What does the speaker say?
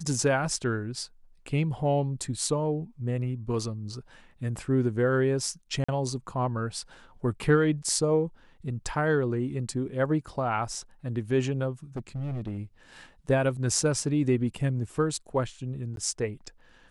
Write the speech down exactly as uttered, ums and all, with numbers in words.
disasters came home to so many bosoms, and through the various channels of commerce were carried so entirely into every class and division of the community, that of necessity they became the first question in the state.